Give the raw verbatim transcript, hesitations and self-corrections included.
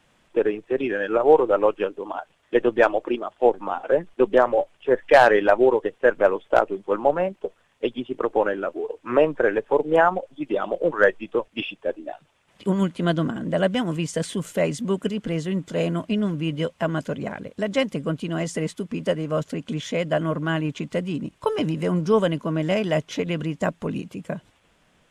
reinserire nel lavoro dall'oggi al domani. Le dobbiamo prima formare, dobbiamo cercare il lavoro che serve allo Stato in quel momento e gli si propone il lavoro. Mentre le formiamo gli diamo un reddito di cittadinanza. Un'ultima domanda, l'abbiamo vista su Facebook ripreso in treno in un video amatoriale. La gente continua a essere stupita dei vostri cliché da normali cittadini. Come vive un giovane come lei la celebrità politica?